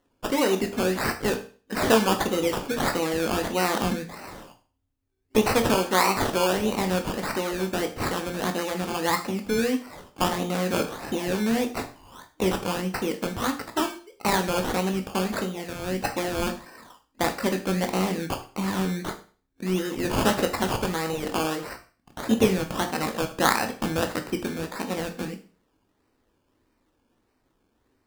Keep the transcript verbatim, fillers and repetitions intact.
story because it, so much of it is his story as well. Um, it's such a raw story, and it's a story that so many other women are walking through, but I know that hearing it is going to impact them, and there are so many points in your words where that could have been the end, and you, you're such a testimony of keeping the covenant with God, and therefore keeping the covenant with